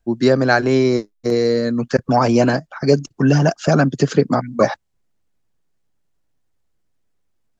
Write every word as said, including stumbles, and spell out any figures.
وبيعمل عليه آه، نوتات معينة. الحاجات دي كلها لا فعلا بتفرق مع الواحد.